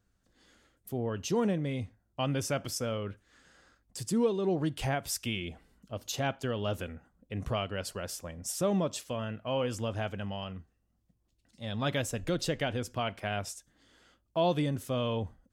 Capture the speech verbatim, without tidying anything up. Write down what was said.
for joining me on this episode to do a little recap ski of Chapter eleven in Progress Wrestling. So much fun. Always love having him on. And like I said, go check out his podcast. All the info